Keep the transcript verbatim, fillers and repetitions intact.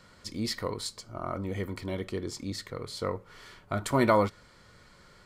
East Coast. Uh, New Haven, Connecticut is East Coast. So uh, twenty dollars.